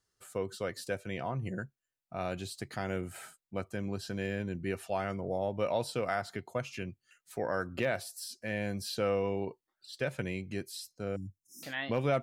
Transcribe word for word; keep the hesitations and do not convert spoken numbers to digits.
folks like Stephanie on here, uh, just to kind of let them listen in and be a fly on the wall, but also ask a question for our guests. And so Stephanie gets the Can I, lovely opportunity